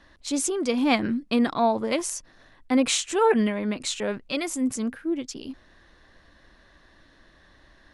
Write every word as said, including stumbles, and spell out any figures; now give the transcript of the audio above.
She seemed to him, in all this, an extraordinary mixture of innocence and crudity.